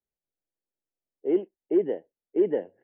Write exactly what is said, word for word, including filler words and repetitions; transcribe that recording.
ايه ايه ده ايه ده